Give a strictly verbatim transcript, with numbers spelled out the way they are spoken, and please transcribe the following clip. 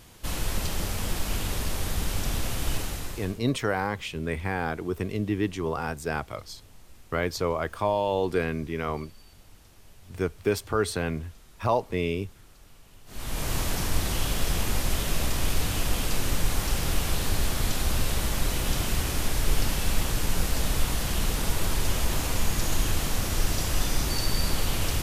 an interaction they had with an individual at Zappos, right? So I called and, you know, the, this person helped me